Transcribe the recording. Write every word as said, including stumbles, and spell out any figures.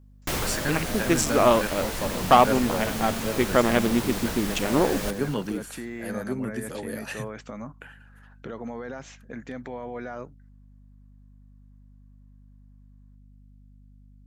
I think this is a, a problem I have, a big problem I have with New fifty-two in general. China, la muralla china y todo esto, ¿no? Pero como verás, el tiempo ha volado.